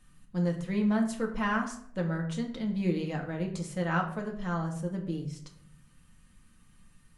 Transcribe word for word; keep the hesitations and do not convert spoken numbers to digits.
When the three months were past, the merchant and Beauty got ready to set out for the palace of the Beast.